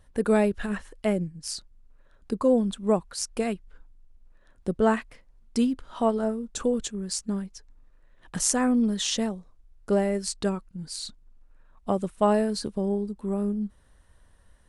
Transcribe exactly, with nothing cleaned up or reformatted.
The grey path ends. The gaunt rocks gape. The black, deep, hollow, tortuous night, a soundless shell, glares darkness, are the fires of old grown